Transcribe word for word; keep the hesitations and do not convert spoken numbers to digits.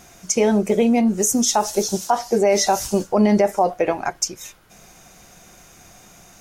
humanitären Gremien, wissenschaftlichen Fachgesellschaften und in der Fortbildung aktiv.